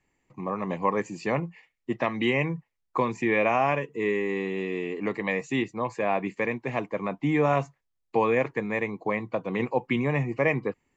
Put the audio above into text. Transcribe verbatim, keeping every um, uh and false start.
tomar una mejor decisión y también considerar eh, lo que me decís, ¿no? O sea, diferentes alternativas, poder tener en cuenta también opiniones diferentes.